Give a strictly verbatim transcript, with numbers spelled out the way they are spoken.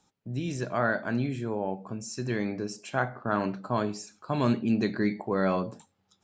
These are unusual considering the Strach-round coins common in the Greek world.